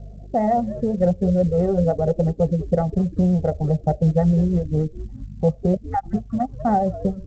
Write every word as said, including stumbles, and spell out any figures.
Certo, graças a Deus. Agora também consigo tirar um tempinho para conversar com os amigos, porque fica muito mais fácil.